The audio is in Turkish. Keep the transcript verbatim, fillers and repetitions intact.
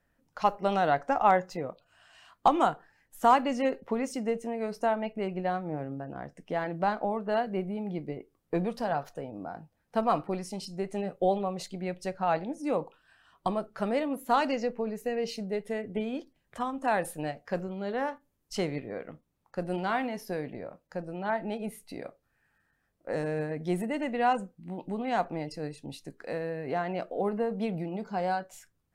katlanarak da artıyor. Ama sadece polis şiddetini göstermekle ilgilenmiyorum ben artık. Yani ben orada dediğim gibi öbür taraftayım ben. Tamam, polisin şiddetini olmamış gibi yapacak halimiz yok. Ama kameramı sadece polise ve şiddete değil, tam tersine kadınlara çeviriyorum. Kadınlar ne söylüyor? Kadınlar ne istiyor? Ee, Gezi'de de biraz bu, bunu yapmaya çalışmıştık. Ee, yani orada bir günlük hayat